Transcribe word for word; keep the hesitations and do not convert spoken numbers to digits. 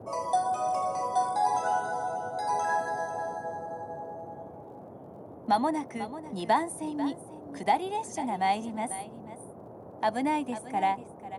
まもなくにばん線に下り列車が参ります。危ないですから